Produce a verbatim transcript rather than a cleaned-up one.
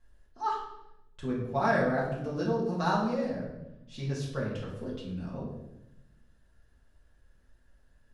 Ah, to inquire after the little La Valliere. She has sprained her foot, you know."